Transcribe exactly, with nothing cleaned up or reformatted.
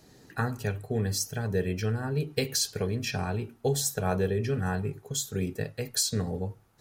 Anche alcune strade regionali ex provinciali o strade regionali costruite ex novo.